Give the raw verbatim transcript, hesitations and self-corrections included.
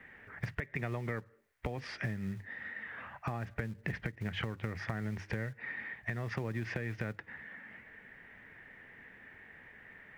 expecting a longer pause and uh, spent expecting a shorter silence there. And also what you say is that